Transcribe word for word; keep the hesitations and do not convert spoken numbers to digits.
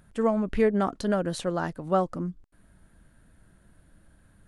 Jerome appeared not to notice her lack of welcome.